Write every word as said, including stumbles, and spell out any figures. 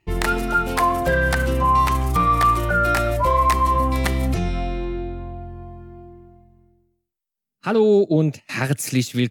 Hallo und herzlich willkommen